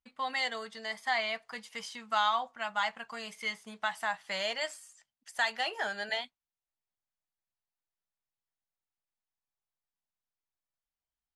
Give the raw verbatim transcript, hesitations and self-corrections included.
Pomerode nessa época de festival, pra vai pra conhecer assim, passar férias, sai ganhando, né?